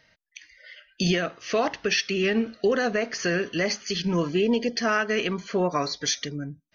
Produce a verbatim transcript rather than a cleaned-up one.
Ihr Fortbestehen oder Wechsel lässt sich nur wenige Tage im Voraus bestimmen.